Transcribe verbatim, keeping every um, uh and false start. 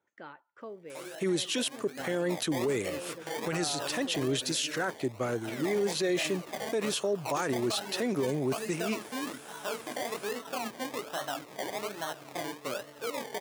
He was just preparing to wave when his attention was distracted by the realization that his whole body was tingling with the heat.